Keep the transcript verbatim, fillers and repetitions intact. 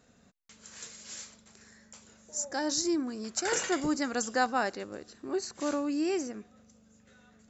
скажи мы не часто будем разговаривать мы скоро уедем